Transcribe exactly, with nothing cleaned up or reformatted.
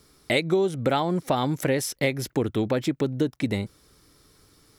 Eggoz brown farm fresh eggs परतुवपाची पद्दत किदें?